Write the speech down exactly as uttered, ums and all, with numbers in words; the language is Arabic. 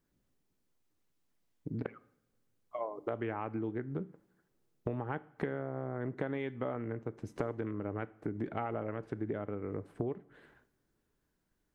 ده اه ده بيعادله جدا. ومعاك آه، إمكانية بقى إن أنت تستخدم رامات دي أعلى رامات في الدي دي ار اربعة.